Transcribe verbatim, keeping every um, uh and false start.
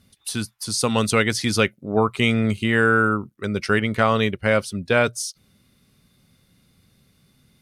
to, to someone. So I guess he's like working here in the trading colony to pay off some debts.